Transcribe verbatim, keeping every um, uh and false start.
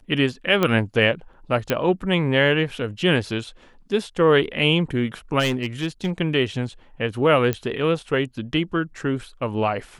It is evident that, like the opening narratives of Genesis, this story aimed to explain existing conditions as well as to illustrate the deeper truths of life.